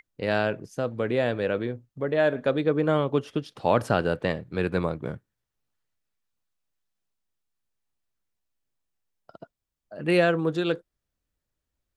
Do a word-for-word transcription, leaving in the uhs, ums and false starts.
यार सब बढ़िया है मेरा भी। बट यार कभी कभी ना कुछ कुछ थॉट्स आ जाते हैं मेरे दिमाग में। अरे यार मुझे लग